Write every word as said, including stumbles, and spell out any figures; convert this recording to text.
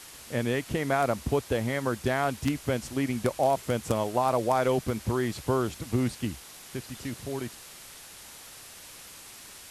and they came out and put the hammer down. Defense leading to offense on a lot of wide open threes first. Vuski, fifty-two forty.